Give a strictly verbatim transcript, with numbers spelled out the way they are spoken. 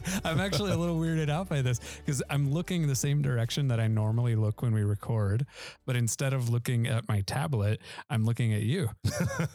I'm actually a little weirded out by this because I'm looking the same direction that I normally look when we record, but instead of looking at my tablet, I'm looking at you.